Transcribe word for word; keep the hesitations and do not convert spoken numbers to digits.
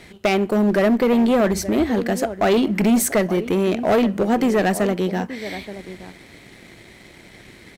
Pan को हम गरम करेंगे और इसमें हल्का सा ऑयल ग्रीस कर देते हैं। ऑयल बहुत ही ज़रा सा लगेगा।